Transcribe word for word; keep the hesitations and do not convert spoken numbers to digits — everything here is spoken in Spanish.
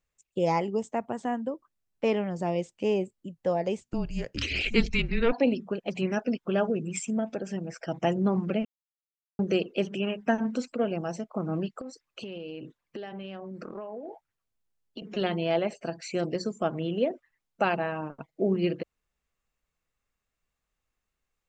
que algo está pasando, pero no sabes qué es, y toda la Ujú. historia Él tiene una película, él tiene una película buenísima, pero se me escapa el nombre, donde él tiene tantos problemas económicos que él planea un robo y planea la extracción de su familia para huir de